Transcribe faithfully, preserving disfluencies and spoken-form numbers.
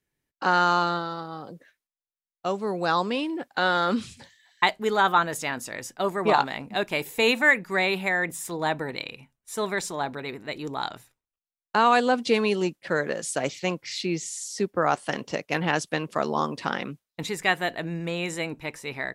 Uh, overwhelming. Um, I, we love honest answers. Overwhelming. Yeah. Okay. Favorite gray-haired celebrity, silver celebrity that you love? Oh, I love Jamie Lee Curtis. I think she's super authentic and has been for a long time. And she's got that amazing pixie hair.